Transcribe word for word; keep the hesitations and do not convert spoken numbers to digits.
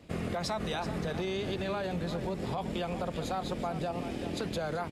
Kasat ya. Jadi inilah yang disebut hoax yang terbesar sepanjang sejarah